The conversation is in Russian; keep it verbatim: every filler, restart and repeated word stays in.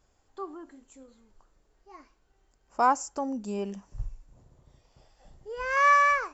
Кто выключил звук? Фастум гель.